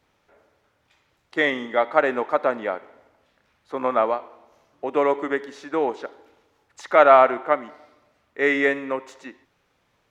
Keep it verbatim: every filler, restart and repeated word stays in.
権威が彼の肩にある。その名は驚くべき指導者、力ある神、永遠の父。